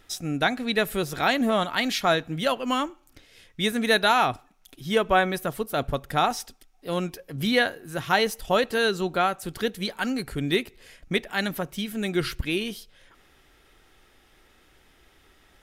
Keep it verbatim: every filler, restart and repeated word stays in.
Danke wieder fürs Reinhören, Einschalten, wie auch immer. Wir sind wieder da, hier beim Mister Futsal Podcast. Und wir heißt heute sogar zu dritt, wie angekündigt, mit einem vertiefenden Gespräch